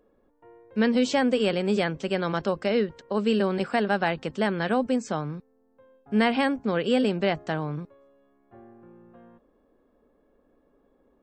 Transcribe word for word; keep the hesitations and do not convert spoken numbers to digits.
Men hur kände Elin egentligen om att åka ut, och ville hon i själva verket lämna Robinson? När hänt når Elin berättar hon.